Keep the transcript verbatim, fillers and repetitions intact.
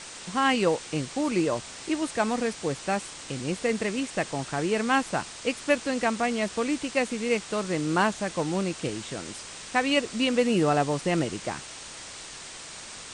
Ohio en julio y buscamos respuestas en esta entrevista con Javier Massa, experto en campañas políticas y director de Massa Communications. Javier, bienvenido a La Voz de América.